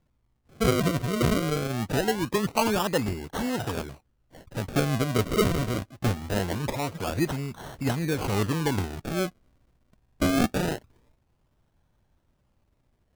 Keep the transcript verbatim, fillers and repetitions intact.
这里跟方牙的有机会了。他天真的等待龙涛甩中扬着手中的柳枝。